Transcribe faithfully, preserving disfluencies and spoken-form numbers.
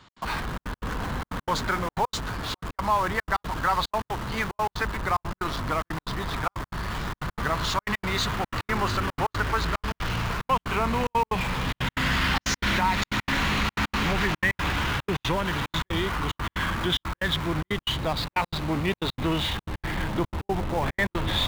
mostrando o rosto. A maioria grava, grava só um pouquinho, igual eu sempre gravo meus, gravo meus vídeos, gravo, gravo só no início um pouquinho, mostrando o rosto, depois gravo mostrando a cidade, o movimento dos ônibus, dos veículos, dos prédios bonitos, das casas bonitas, dos, do povo correndo,